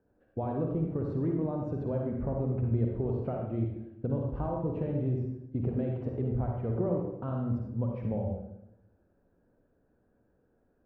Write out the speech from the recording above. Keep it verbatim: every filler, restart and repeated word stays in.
While looking for a cerebral answer to every problem can be a poor strategy, the most powerful changes you can make to impact your growth and much more.